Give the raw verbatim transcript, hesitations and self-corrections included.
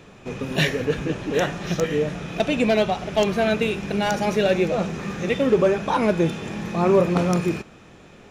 Ya, oke ya. Tapi gimana Pak, kalau misalnya nanti kena sanksi lagi Pak? Ini kan udah banyak banget nih Pak Anwar kena sanksi.